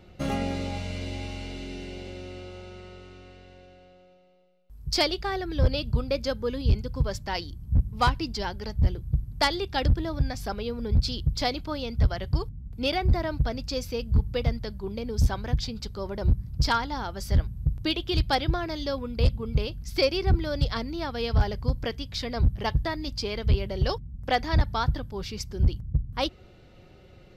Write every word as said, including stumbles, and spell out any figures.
చలికాలంలోనే గుండె జబ్బులు ఎందుకు వస్తాయి? వాటి జాగ్రత్తలు. తల్లి కడుపులో ఉన్న సమయం నుంచి చనిపోయేంత వరకు నిరంతరం పనిచేసే గుప్పెడంత గుండెను సంరక్షించుకోవడం చాలా అవసరం. పిడికిలి పరిమాణంలో ఉండే గుండె శరీరంలోని అన్ని అవయవాలకు ప్రతిక్షణం రక్తాన్ని చేరవేయడంలో ప్రధాన పాత్ర పోషిస్తుంది.